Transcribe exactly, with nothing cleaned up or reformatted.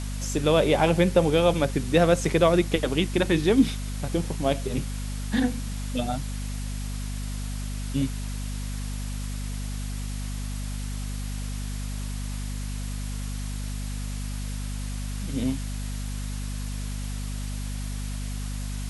بس اللي هو ايه، عارف انت مجرد ما تديها بس كده عقد الكبريت كده في الجيم هتنفخ معاك تاني. ف- مم. مم.